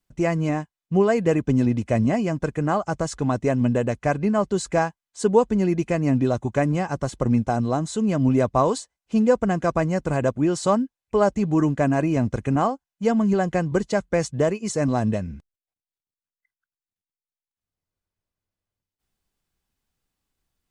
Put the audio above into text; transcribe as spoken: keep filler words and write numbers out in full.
kematiannya, mulai dari penyelidikannya yang terkenal atas kematian mendadak Kardinal Tuska, sebuah penyelidikan yang dilakukannya atas permintaan langsung Yang Mulia Paus, hingga penangkapannya terhadap Wilson, pelatih burung kanari yang terkenal, yang menghilangkan bercak pes dari East End London.